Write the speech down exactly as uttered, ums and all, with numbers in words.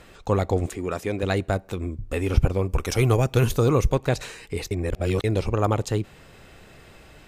con la configuración del iPad, pediros perdón porque soy novato en esto de los podcasts, estoy nervioso sobre la marcha y